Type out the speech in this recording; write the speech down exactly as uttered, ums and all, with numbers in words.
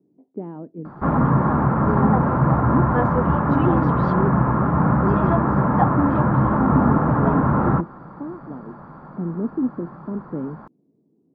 Doubt in 과속에 주의하십시오. 제한 속도 백 킬로미터 구간입니다. Spotlight and looking for something.